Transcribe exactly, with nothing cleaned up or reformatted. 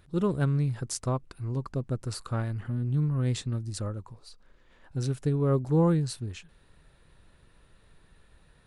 Little Emily had stopped and looked up at the sky and her enumeration of these articles, as if they were a glorious vision.